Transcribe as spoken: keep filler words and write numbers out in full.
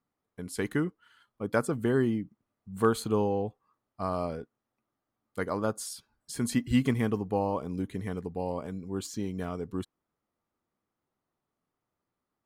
and Seku. Like that's a very versatile, uh, like oh, that's since he, he can handle the ball and Luke can handle the ball, and we're seeing now that Bruce